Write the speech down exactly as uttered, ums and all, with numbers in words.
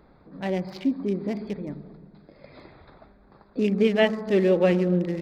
à la suite des Assyriens. Ils dévastent le royaume de